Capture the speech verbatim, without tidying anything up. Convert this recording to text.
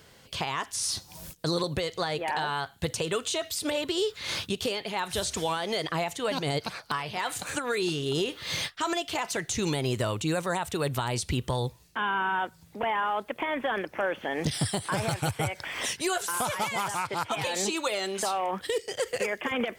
cats. A little bit like yes. uh, potato chips, maybe. You can't have just one. And I have to admit, I have three. How many cats are too many, though? Do you ever have to advise people? Uh, well, it depends on the person. I have six. You have six? Uh, I have up to ten. Okay, she wins. So you're kind of